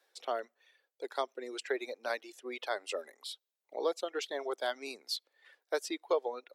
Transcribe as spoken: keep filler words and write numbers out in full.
Last time, the company was trading at ninety-three times earnings. Well, let's understand what that means. That's the equivalent